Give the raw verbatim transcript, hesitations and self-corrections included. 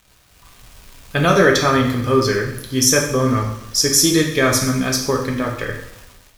Another Italian composer, Giuseppe Bonno, succeeded Gassmann as court conductor.